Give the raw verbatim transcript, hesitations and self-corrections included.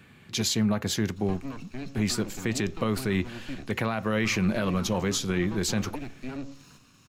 It just seemed like a suitable piece that fitted both the, the collaboration elements of it, so the, the central